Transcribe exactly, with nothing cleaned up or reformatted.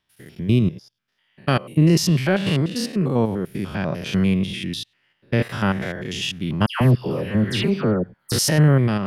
means. Uh, in this introduction, we're just going to go over a few highlights or main issues that contractors should be mindful of, in particular, the centering on